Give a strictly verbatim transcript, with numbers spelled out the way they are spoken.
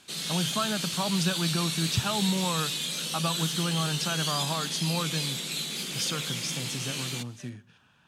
And we find that the problems that we go through tell more about what's going on inside of our hearts more than the circumstances that we're going through.